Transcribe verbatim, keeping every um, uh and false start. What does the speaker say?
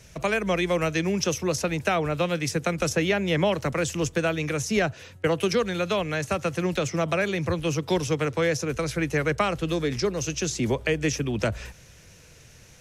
A Palermo arriva una denuncia sulla sanità. Una donna di settantasei anni è morta presso l'ospedale in Grassia. Per otto giorni la donna è stata tenuta su una barella in pronto soccorso per poi essere trasferita in reparto, dove il giorno successivo è deceduta.